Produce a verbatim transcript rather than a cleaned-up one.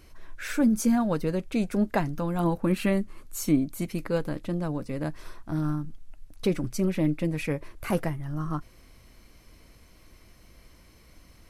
瞬间我觉得这种感动让我浑身起鸡皮疙瘩，真的我觉得嗯、呃，这种精神真的是太感人了哈。